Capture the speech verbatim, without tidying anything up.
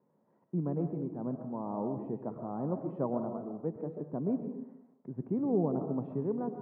אם אני הייתי מתאמן כמו ההוא שככה אין לו כישרון, אבל הוא עובד קשה תמיד, זה כאילו אנחנו משאירים לעצמנו